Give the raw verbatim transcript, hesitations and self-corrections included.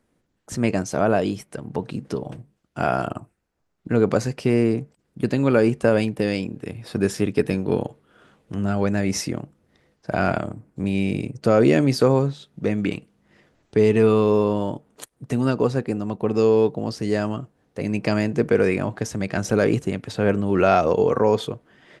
se me cansaba la vista un poquito. Ah, lo que pasa es que yo tengo la vista veinte veinte, eso es decir, que tengo una buena visión. O sea, mi, todavía mis ojos ven bien, pero tengo una cosa que no me acuerdo cómo se llama técnicamente, pero digamos que se me cansa la vista y empiezo a ver nublado o borroso.